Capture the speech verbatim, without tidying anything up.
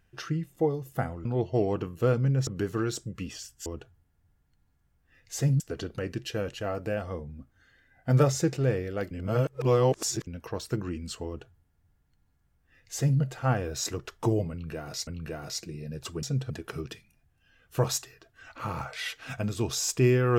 trefoil foul horde of verminous herbivorous beasts. Saints that had made the churchyard their home, and thus it lay like Nimmerloy sitting across the greensward. Saint Matthias looked gaunt and ghastly in its winter coating, frosted, harsh, and as austere